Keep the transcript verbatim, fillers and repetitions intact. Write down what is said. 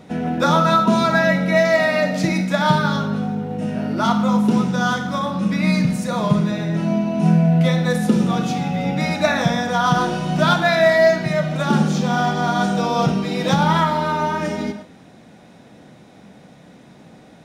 Da un amore che ci dà la profonda convinzione che nessuno ci dividerà, tra le mie braccia dormirai.